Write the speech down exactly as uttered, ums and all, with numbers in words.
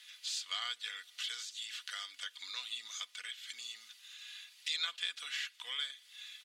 sváděl k přezdívkám tak mnohým a trefným, i na této škole